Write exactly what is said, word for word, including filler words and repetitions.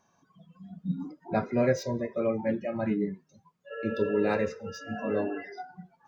Las flores son de color verde amarillento y tubulares con cinco lóbulos.